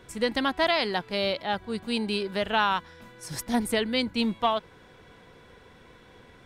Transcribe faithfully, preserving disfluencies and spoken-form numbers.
Presidente Mattarella, che, a cui quindi verrà sostanzialmente imposto